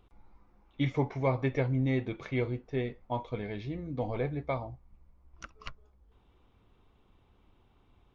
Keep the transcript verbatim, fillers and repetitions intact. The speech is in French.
Il faut pouvoir déterminer de priorité entre les régimes dont relèvent les parents.